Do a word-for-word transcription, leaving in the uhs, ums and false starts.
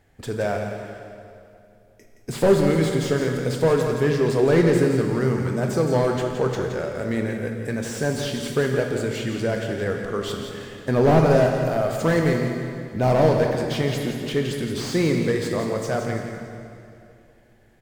to that. As far as the movie's concerned, as far as the visuals, Elaine is in the room, and that's a large portrait. I mean, in, in a sense, she's framed up as if she was actually there in person. And a lot of that uh, framing, not all of it, because it changes through, changes through the scene based on what's happening